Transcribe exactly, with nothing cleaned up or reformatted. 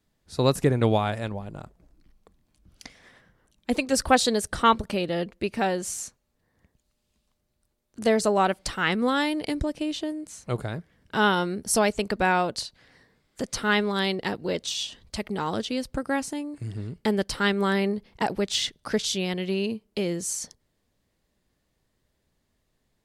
So let's get into why and why not. I think this question is complicated because there's a lot of timeline implications. Okay. Um, so I think about the timeline at which technology is progressing mm-hmm. and the timeline at which Christianity is